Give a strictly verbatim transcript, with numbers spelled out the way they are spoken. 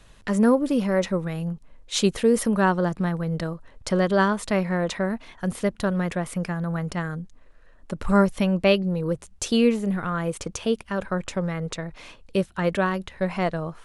As nobody heard her ring, she threw some gravel at my window, till at last I heard her and slipped on my dressing gown and went down. The poor thing begged me with tears in her eyes to take out her tormentor if I dragged her head off.